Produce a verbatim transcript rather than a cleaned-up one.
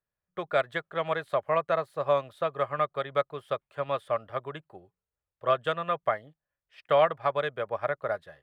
Two କାର୍ଯ୍ୟକ୍ରମରେ ସଫଳତାର ସହ ଅଂଶଗ୍ରହଣ କରିବାକୁ ସକ୍ଷମ ଷଣ୍ଢଗୁଡ଼ିକୁ ପ୍ରଜନନ ପାଇଁ ଷ୍ଟଡ୍ ଭାବରେ ବ୍ୟବହାର କରାଯାଏ ।